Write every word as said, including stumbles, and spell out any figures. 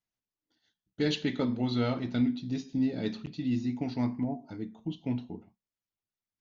P H P Code Browser est un outil destiné à être utilisé conjointement avec Cruise Control.